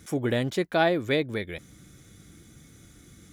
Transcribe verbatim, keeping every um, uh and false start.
फुगड्यांचे कांय वेगवेगळे